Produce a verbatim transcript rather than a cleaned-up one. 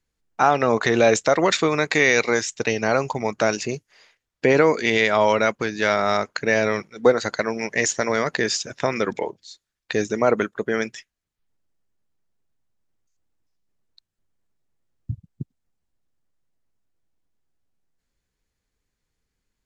Ah, no, que la de Star Wars fue una que reestrenaron como tal, ¿sí? Pero eh, ahora pues ya crearon, bueno, sacaron esta nueva que es Thunderbolts, que es de Marvel propiamente.